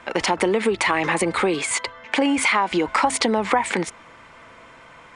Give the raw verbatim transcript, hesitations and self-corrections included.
that our delivery time has increased. Please have your customer reference